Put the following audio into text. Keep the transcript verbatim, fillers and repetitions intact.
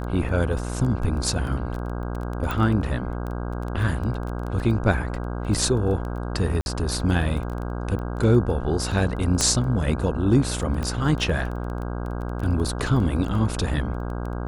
he heard a thumping sound behind him, and, looking back, he saw, to his dismay, that Gobobbles had in some way got loose from his high chair and was coming after him,